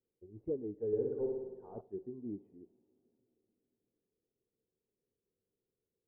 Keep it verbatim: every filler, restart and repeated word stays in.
呈现了一个人口普查指定地区。